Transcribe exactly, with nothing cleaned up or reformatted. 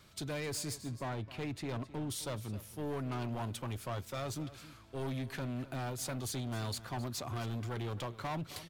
Today assisted by Katie on oh seven four nine one two five thousand, or you can uh, send us emails, comments at highland radio dot com.